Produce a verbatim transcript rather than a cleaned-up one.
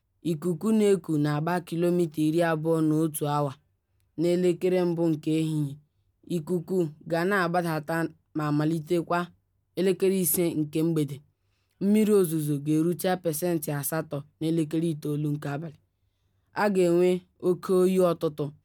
ikuku na-eku na-agba kilomita iri abụọ n'otu awa n'elekere mbụ nke ehihie. Ikuku ga na-agbadata ma malitekwa elekere ise nke mgbede. Mmiri ozuzo ga-erucha pasentị asatọ n'elekere itoolu nke abalị. A ga-enwe oke oyi ọtụtụ